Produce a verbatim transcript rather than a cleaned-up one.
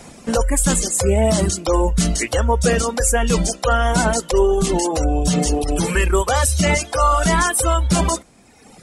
Lo que estás haciendo, te llamo pero me sale ocupado. Tú me robaste el corazón como